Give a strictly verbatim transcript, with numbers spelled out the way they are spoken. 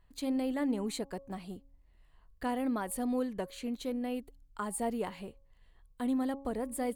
चेन्नईला नेऊ शकत नाही, कारण माझं मूल दक्षिण चेन्नईत आजारी आहे आणि मला परत जायचं